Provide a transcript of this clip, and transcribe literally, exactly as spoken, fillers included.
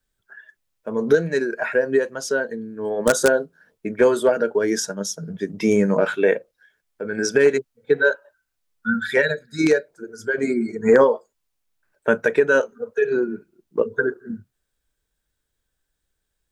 فمن ضمن الأحلام ديت مثلا إنه مثلا يتجوز واحدة كويسة مثلا في الدين وأخلاق. فبالنسبة لي كده الخيانة ديت بالنسبة لي انهيار. فأنت كده ضربت لي ضربت لي